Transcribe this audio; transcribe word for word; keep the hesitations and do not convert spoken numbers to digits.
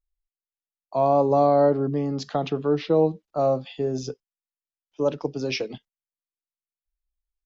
Aulard remains controversial of his political position.